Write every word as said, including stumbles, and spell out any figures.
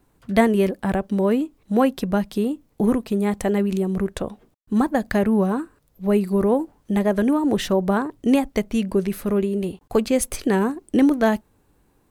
Daniel Arap Moi, Mwai Kibaki, Uhuru Kenyatta na William Ruto. Martha Karua, Waiguru na Gathoni wa Muchomba nĩ ateti ngũthi bũrũri-inĩ. Conjestina nĩ mũthaki